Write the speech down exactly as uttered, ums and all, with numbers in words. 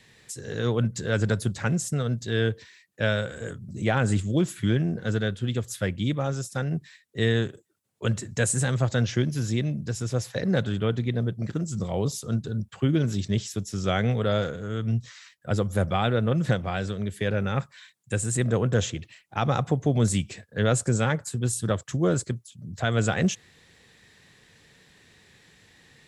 und also dazu tanzen und äh, äh, ja, sich wohlfühlen, also natürlich auf zwei G Basis dann. Äh, und das ist einfach dann schön zu sehen, dass das was verändert. Und die Leute gehen da mit einem Grinsen raus und, und prügeln sich nicht sozusagen oder ähm, also ob verbal oder nonverbal so ungefähr danach. Das ist eben der Unterschied. Aber apropos Musik, du hast gesagt, du bist wieder auf Tour, es gibt teilweise Einstellungen.